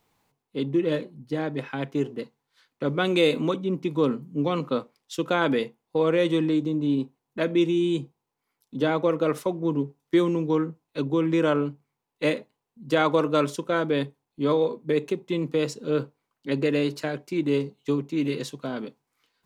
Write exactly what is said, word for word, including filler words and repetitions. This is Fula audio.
e duɗe jaabi hatirde to bange moƴƴintigol gonka sukaɓe hoorejo leydi ndi ɗaɓiri jagorgal faggudu pewnugol e golliral e jagorgal sukaɓe yo ɓe keptin P S E e geɗe caktiɗe jowtiɗe e sukaɓe